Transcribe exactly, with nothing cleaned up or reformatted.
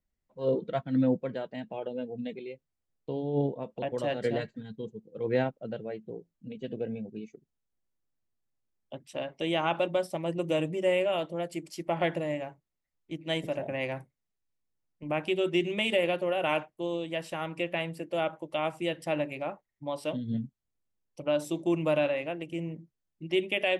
और उत्तराखंड में ऊपर जाते हैं पहाड़ों में घूमने के लिए, तो आपको थोड़ा अच्छा सा अच्छा। रिलैक्स महसूस करोगे आप, अदरवाइज तो नीचे तो गर्मी हो गई है शुरू। अच्छा तो यहाँ पर बस समझ लो गर्मी रहेगा और थोड़ा चिपचिपाहट रहेगा, इतना ही फर्क अच्छा। रहेगा। बाकी तो दिन में ही रहेगा, थोड़ा रात को या शाम के टाइम से तो आपको काफी अच्छा लगेगा मौसम, हम्म हम्म। थोड़ा सुकून भरा रहेगा। लेकिन दिन के टाइम